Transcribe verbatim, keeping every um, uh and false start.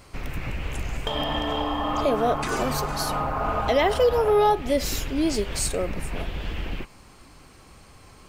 Hey, what, what is this? I've actually never robbed this music store before.